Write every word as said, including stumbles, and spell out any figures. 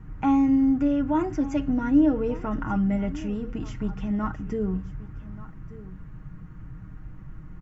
And they want to take money away from our military, which we cannot do.